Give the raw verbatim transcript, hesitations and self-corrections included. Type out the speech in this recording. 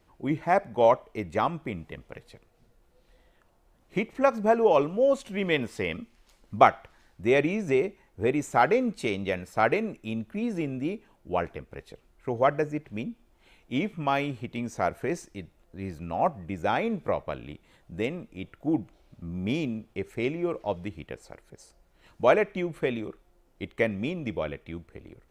we have got a jump in temperature. Heat flux value almost remains same, but there is a very sudden change and sudden increase in the wall temperature. So, what does it mean? If my heating surface it is not designed properly, then it could mean a failure of the heater surface. Boiler tube failure, it can mean the boiler tube failure.